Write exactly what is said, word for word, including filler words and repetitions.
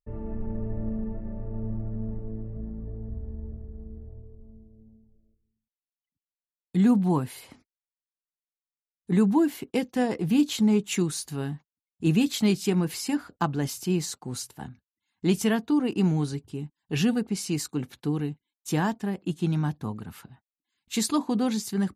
Любовь. Любовь — это вечное чувство и вечная тема всех областей искусства: литературы и музыки, живописи и скульптуры, театра и кинематографа. Число художественных